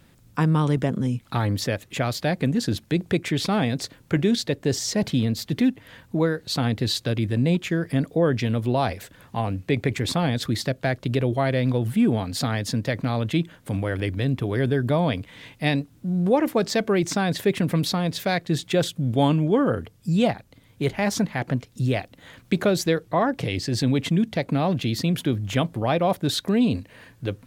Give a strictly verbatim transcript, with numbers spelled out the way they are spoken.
I'm Molly Bentley. I'm Seth Shostak, and this is Big Picture Science, produced at the SETI Institute, where scientists study the nature and origin of life. On Big Picture Science, we step back to get a wide-angle view on science and technology, from where they've been to where they're going. And what if what separates science fiction from science fact is just one word, yet? It hasn't happened yet, because there are cases in which new technology seems to have jumped right off the screen. The